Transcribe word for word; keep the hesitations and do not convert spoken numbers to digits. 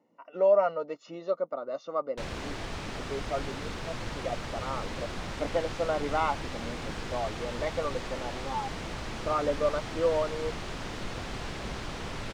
loro hanno deciso che per adesso va bene così, perché i soldi lì sono impiegati per altro, perché ne sono arrivati comunque i soldi, non è che non ne sono arrivati, tra le donazioni